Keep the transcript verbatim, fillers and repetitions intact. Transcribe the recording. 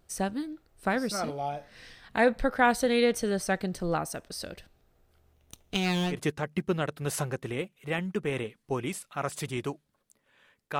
seven, five it's or six. Not a lot. I procrastinated to the second to last episode. And തട്ടിപ്പ് നടത്തുന്ന സംഘത്തിലെ രണ്ടുപേരെ police arrest ചെയ്തു.